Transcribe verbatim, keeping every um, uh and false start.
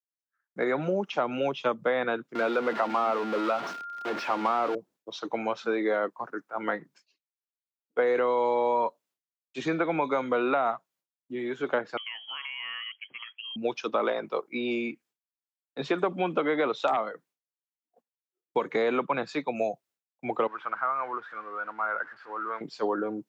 Me dio mucha, mucha pena el final de Mechamaru, ¿verdad? Mechamaru, no sé cómo se diga correctamente. Pero yo siento como que en verdad Jujutsu Kaisen mucho talento y en cierto punto que, que lo sabe, porque él lo pone así como, como que los personajes van evolucionando de una manera que se vuelven, se vuelven